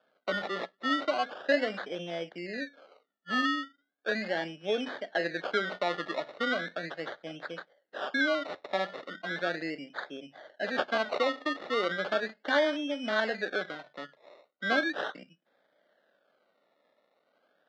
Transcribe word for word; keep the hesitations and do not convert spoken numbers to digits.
Und es ist super Erfüllungsenergie, die unseren Wunsch, also beziehungsweise die Erfüllung unseres Wunsches, hier fest in unser Leben ziehen. Es ist tatsächlich so, und das habe ich tausende Male beobachtet. Menschen,